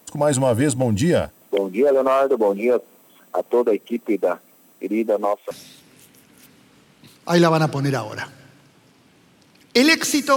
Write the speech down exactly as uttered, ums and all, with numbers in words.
Mais uma vez, bom dia. Bom dia, Leonardo. Bom dia a toda a equipe da querida nossa. Ahí la van a poner ahora. El éxito